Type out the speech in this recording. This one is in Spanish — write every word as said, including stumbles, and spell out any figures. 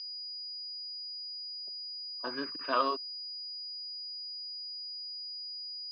¿Has escuchado